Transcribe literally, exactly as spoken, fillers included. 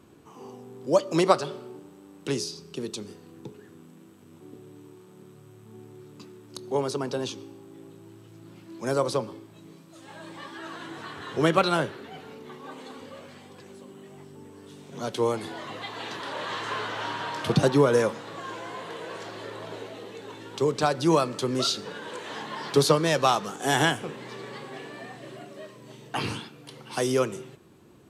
What? Umeipata? Please, give it to me. Wewe umesoma international? Unaweza kusoma? Umeipata nawe? Watuone. Tutajua leo. Tutajua mtumishi. Tusomee baba. Eh eh. Haioni.